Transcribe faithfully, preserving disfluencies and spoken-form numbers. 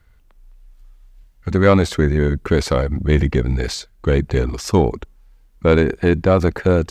But to be honest with you, Chris, I haven't really given this a great deal of thought, but it, it does occur